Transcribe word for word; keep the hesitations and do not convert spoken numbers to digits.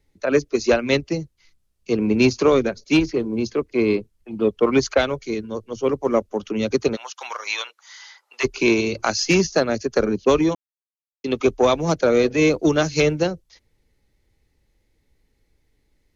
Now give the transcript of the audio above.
tal especialmente el ministro de las T I C, el ministro que, el doctor Lescano, que no, no solo por la oportunidad que tenemos como región de que asistan a este territorio, sino que podamos a través de una agenda